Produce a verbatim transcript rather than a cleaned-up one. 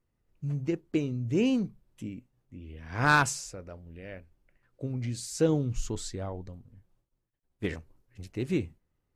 independente de raça da mulher, condição social da mulher. Vejam, a gente teve